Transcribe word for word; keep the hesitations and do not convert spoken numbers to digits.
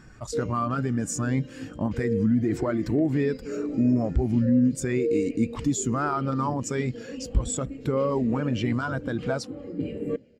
Parce que probablement des médecins ont peut-être voulu des fois aller trop vite ou ont pas voulu, tu sais, écouter souvent « Ah non, non, tu sais, c'est pas ça que t'as » ou « Ouais, mais j'ai mal à telle place. »